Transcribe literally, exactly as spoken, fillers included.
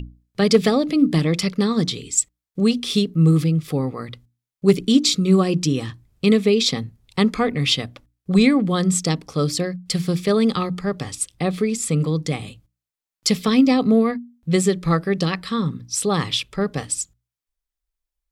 By developing better technologies, we keep moving forward. With each new idea, innovation, and partnership, we're one step closer to fulfilling our purpose every single day. To find out more, visit parker dot com slash purpose.